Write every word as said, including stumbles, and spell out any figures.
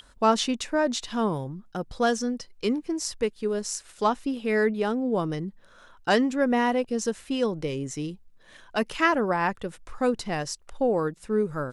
While she trudged home, a pleasant, inconspicuous, fluffy-haired young woman, undramatic as a field daisy, a cataract of protest poured through her.